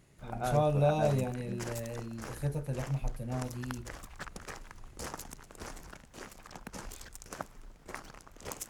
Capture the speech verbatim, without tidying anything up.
ان شاء هتكون الله حققنا. يعني ال- الخطط اللي احنا حطيناها دي